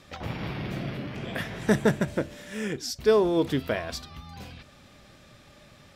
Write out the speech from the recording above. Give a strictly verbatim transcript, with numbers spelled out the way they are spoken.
Still a little too fast.